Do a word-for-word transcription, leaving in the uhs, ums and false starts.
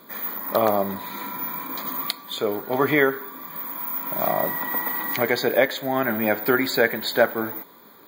Um, so over here, uh, like I said, X one, and we have thirty second stepper.